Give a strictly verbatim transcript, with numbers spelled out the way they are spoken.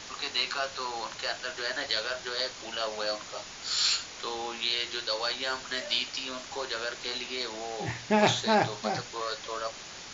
उनके देखा तो उनके अंदर जो है ना जगर जो है फूला हुआ है उनका, तो ये जो दवाइयाँ हमने दी थी उनको जगर के लिए वो उससे तो मतलब थोड़ा